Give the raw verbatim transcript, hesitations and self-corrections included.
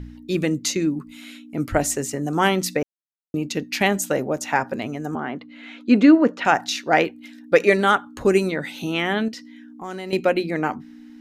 even two impresses in the mind space. You need to translate what's happening in the mind. You do with touch, right? But you're not putting your hand on anybody. You're not